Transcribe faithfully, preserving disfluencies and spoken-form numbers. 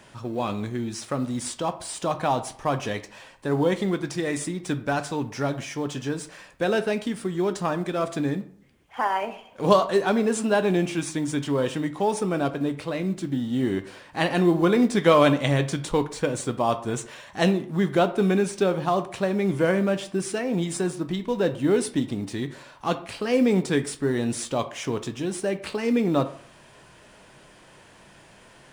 Huang, who's from the Stop Stockouts project. They're working with the T A C to battle drug shortages. Bella, thank you for your time. Good afternoon. Hi. Well, I mean, isn't that an interesting situation? We call someone up and they claim to be you, and, and we're willing to go on air to talk to us about this. And we've got the Minister of Health claiming very much the same. He says the people that you're speaking to are claiming to experience stock shortages. They're claiming not